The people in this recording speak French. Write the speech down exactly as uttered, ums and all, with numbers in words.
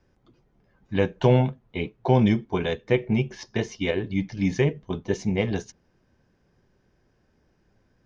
Le ton est connu pour la technique spéciale utilisée pour dessiner le sang.